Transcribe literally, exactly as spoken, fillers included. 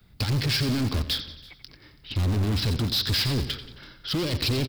Dankeschön an Gott. Ich habe wohl verdutzt geschaut. So erklärt